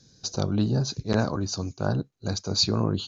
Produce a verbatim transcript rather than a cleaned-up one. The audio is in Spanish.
tablillas era horizontal la estación original.